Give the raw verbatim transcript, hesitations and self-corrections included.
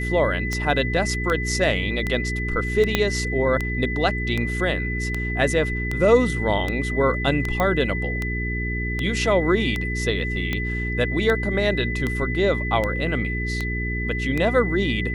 Florence had a desperate saying against perfidious or neglecting friends, as if those wrongs were unpardonable. "You shall read," saith he, "that we are commanded to forgive our enemies. But you never read